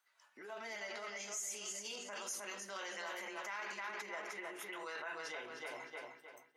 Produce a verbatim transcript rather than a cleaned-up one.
L'uomo e le donne insigni per lo splendore della carità e di tutte le altre virtù evangeliche.